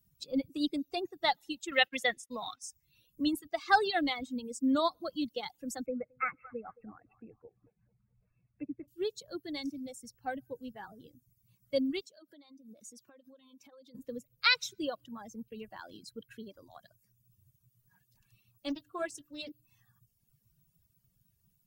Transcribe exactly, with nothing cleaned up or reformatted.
and that you can think that that future represents loss, it means that the hell you're imagining is not what you'd get from something that's actually optimized for your goal. Because if rich open-endedness is part of what we value, then rich open-endedness is part of what an intelligence that was actually optimizing for your values would create a lot of. And of course, if we...